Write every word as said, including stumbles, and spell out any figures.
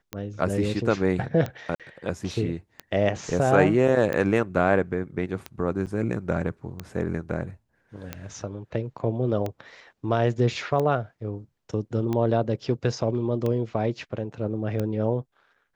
Mas daí a Assisti gente. também. A- que Assisti. Essa aí essa. é, é lendária. Ba- Band of Brothers é lendária, pô. Série lendária. Essa não tem como não. Mas deixa eu te falar, eu tô dando uma olhada aqui, o pessoal me mandou um invite para entrar numa reunião.